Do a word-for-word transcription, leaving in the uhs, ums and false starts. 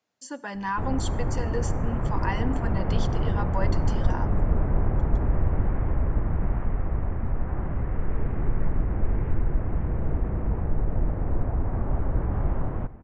Bei Nahrungsspezialisten vor allem von der Dichte ihrer Beutetiere ab.